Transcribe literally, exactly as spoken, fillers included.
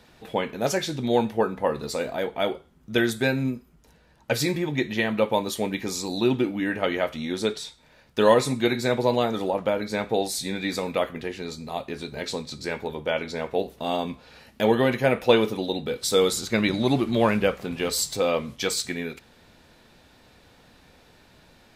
point, and that's actually the more important part of this. I, I, I there's been, I've seen people get jammed up on this one because it's a little bit weird how you have to use it. There are some good examples online. There's a lot of bad examples. Unity's own documentation is not is an excellent example of a bad example. Um, and we're going to kind of play with it a little bit. So it's, it's going to be a little bit more in depth than just um, just getting it.